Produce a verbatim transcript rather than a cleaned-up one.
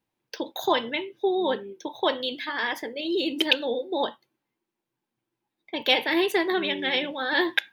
ทุกคนแม่งพูดทุกคนนินทาฉันได้ยินฉันรู้หมดแต่แกจะให้ฉันทำยังไงวะ